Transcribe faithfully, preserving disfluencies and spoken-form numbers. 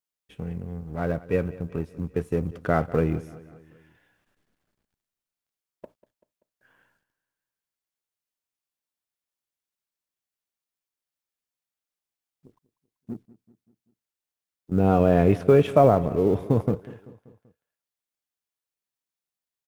Não vale a pena ter um P C muito caro para isso. Não, é isso que eu ia te falar, mano.